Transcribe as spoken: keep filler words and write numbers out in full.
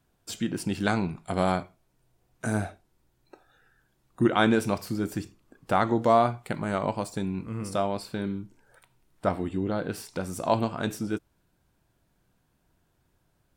Das Spiel ist nicht lang, aber äh, gut, eine ist noch zusätzlich Dagobah, kennt man ja auch aus den mhm. Star Wars Filmen, da wo Yoda ist, das ist auch noch ein zusätzliches.